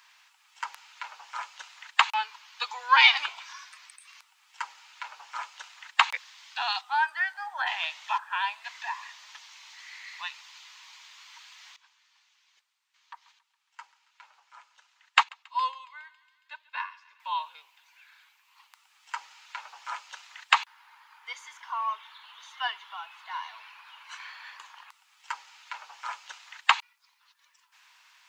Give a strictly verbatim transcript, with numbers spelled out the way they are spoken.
On the granny. Uh, under the leg, behind the back. Like. Over the basketball hoop. This is called the SpongeBob style.